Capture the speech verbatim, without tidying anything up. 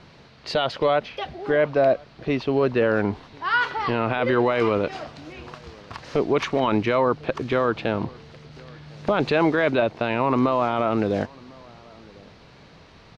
Sasquatch, grab that piece of wood there and, you know, have your way with it. But which one, Joe or Joe or Tim? Come on, Tim, grab that thing. I want to mow out under there.